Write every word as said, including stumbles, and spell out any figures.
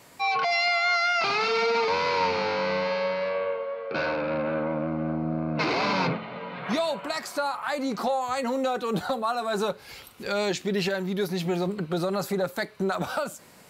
Yo, Blackstar I D Core hundert und normalerweise äh, spiele ich ja in Videos nicht mit, mit besonders vielen Effekten, aber es